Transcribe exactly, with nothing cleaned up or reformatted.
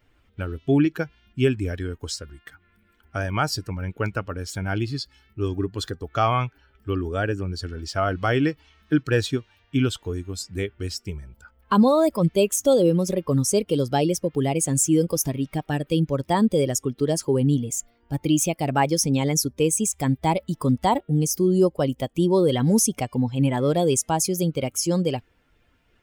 La República y el Diario de Costa Rica. Además, se tomará en cuenta para este análisis los grupos que tocaban, los lugares donde se realizaba el baile, el precio y los códigos de vestimenta. A modo de contexto, debemos reconocer que los bailes populares han sido en Costa Rica parte importante de las culturas juveniles. Patricia Carballo señala en su tesis Cantar y Contar, un estudio cualitativo de la música como generadora de espacios de interacción de la